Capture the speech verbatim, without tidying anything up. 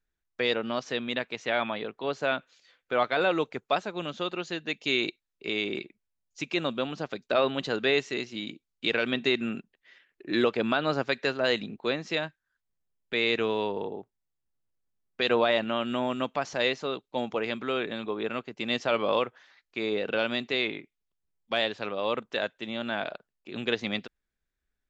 pero no se mira que se haga mayor cosa. Pero acá la- lo que pasa con nosotros es de que eh, sí que nos vemos afectados muchas veces y, y realmente mm, lo que más nos afecta es la delincuencia, pero, pero vaya, no, no, no pasa eso como por ejemplo en el gobierno que tiene El Salvador, que realmente, vaya, El Salvador te- ha tenido una, un crecimiento